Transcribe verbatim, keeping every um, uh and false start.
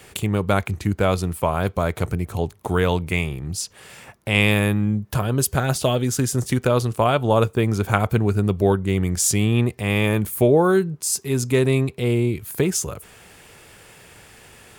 Came out back in two thousand five by a company called Grail Games. And time has passed, obviously, since two thousand five. A lot of things have happened within the board gaming scene, and Fords is getting a facelift.